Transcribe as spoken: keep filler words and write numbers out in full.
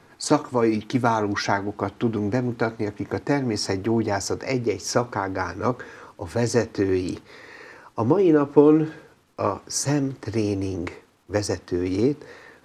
szakmai kiválóságokat tudunk bemutatni, akik a természetgyógyászat egy-egy szakágának a vezetői. A mai napon a SEM Tréning vezetőjét,